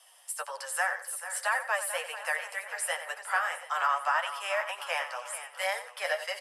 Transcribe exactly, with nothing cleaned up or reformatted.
Simple Desserts. Start by saving thirty-three percent with Prime on all body care and candles. Then get a fifty